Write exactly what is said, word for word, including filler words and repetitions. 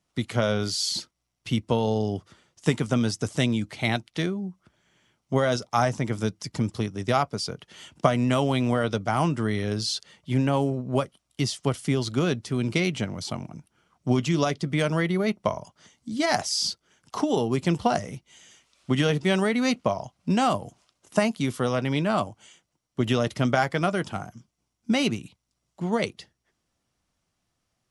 because people think of them as the thing you can't do, whereas I think of it completely the opposite. By knowing where the boundary is, you know what is what feels good to engage in with someone. Would you like to be on Radio eight Ball? Yes. Cool, we can play. Would you like to be on Radio eight Ball? No. Thank you for letting me know. Would you like to come back another time? Maybe. Great.